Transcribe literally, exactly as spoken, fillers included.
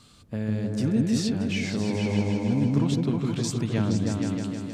ділитися, що ми не просто християни,